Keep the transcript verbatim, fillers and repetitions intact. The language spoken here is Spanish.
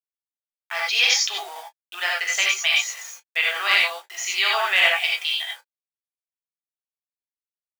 Allí estuvo durante seis meses, pero luego decidió volver a Argentina.